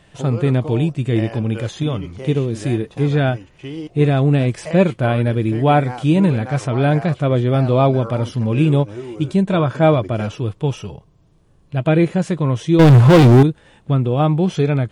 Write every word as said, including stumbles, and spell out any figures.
su antena política y de comunicación. Quiero decir, ella era una experta en averiguar quién en la Casa Blanca estaba llevando agua para su molino y quién trabajaba para su esposo. La pareja se conoció en Hollywood cuando ambos eran actores.